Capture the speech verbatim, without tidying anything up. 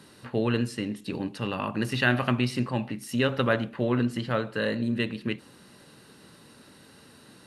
Polen sind, die Unterlagen. Es ist einfach ein bisschen komplizierter, weil die Polen sich halt äh, nie wirklich mit